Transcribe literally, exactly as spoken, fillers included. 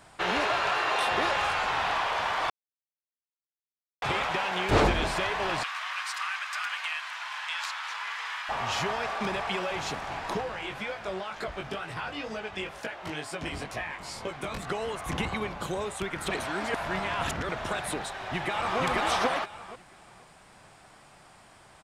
Pete Dunne used to disable his opponents time and time again. Is joint manipulation. Corey, if you have to lock up with Dunne, how do you limit the effectiveness of these attacks? Look, Dunne's goal is to get you in close so he can stay. Ring out. You're to pretzels. You got to, you got to strike.